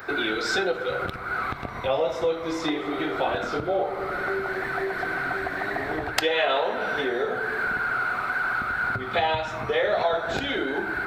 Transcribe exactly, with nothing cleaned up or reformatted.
eosinophil. Now let's look to see if we can find some more. Down here, we pass, there are two